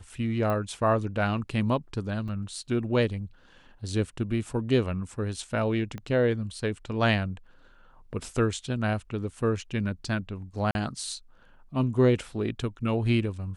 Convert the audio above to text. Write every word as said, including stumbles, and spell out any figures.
a few yards farther down, came up to them and stood waiting, as if to be forgiven for his failure to carry them safe to land. But Thurston, after the first inattentive glance, ungratefully took no heed of him.